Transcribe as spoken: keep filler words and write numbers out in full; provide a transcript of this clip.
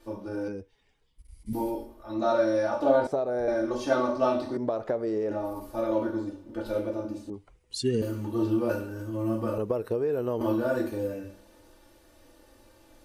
De, boh, andare a attraversare l'Oceano Atlantico in barca a vela, fare robe così, mi piacerebbe tantissimo. Sì, è una cosa bella, una barca a vela no, magari che